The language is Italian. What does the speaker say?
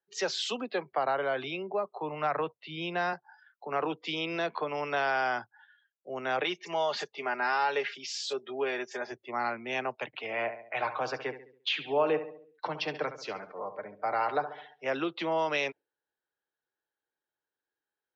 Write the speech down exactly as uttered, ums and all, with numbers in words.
inizia subito a imparare la lingua con una routine, con una routine, con una, un ritmo settimanale fisso, due lezioni a settimana almeno, perché è la cosa che ci vuole concentrazione proprio per impararla, e all'ultimo momento